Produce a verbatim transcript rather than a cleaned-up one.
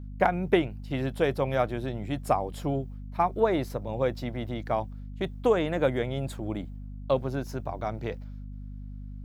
肝病其实最重要就是你去找出它为什么会 G P T 高，去对那个原因处理，而不是吃保肝片。